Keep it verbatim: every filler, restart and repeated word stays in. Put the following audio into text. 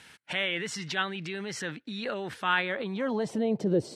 Hey, this is John Lee Dumas of E O Fire, and you're listening to the